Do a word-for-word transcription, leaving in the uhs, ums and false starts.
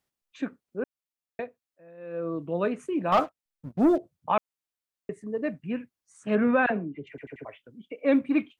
çıktı. E, dolayısıyla bu aslında de bir serüven geçmeye başladı. İşte empirik